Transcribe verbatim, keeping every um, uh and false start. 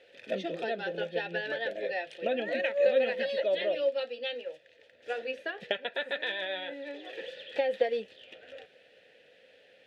Sok hagymát rakjál bele, mert nem fog elfogyni. Nagyon kicsi kabra. Nem jó, Gabi, nem jó. Rak vissza. Kezd el így.